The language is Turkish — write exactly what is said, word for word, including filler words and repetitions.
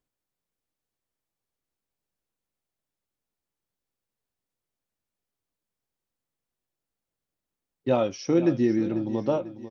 Ya şöyle diyebilirim buna da.